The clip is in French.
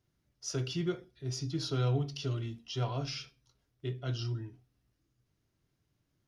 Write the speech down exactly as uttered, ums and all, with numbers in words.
Saqib est situé sur la route qui relie Jerash et Ajloun.